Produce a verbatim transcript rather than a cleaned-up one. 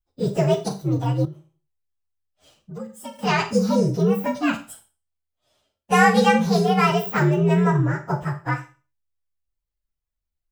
utover ettermiddagen. Bortsett fra i helgene, så klart. Da vil han heller være sammen med mamma og pappa.